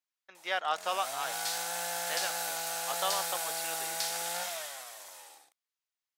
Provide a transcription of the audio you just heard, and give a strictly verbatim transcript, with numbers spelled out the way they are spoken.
Diğer Atalanta... Hayır. Neden? Atalanta maçını da izledim.